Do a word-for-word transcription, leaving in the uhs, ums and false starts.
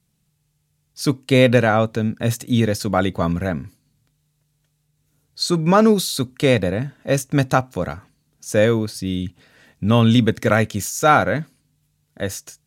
Succedere autem est ire sub aliquam rem. Sub manus succedere est metaphora, seu si non libet Graecis sare, est